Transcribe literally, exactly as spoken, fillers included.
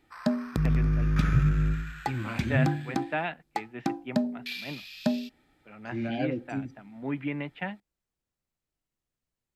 salió tal. Y más te das cuenta que es de ese tiempo más o menos. Pero aún así claro, está, sí. está muy bien hecha.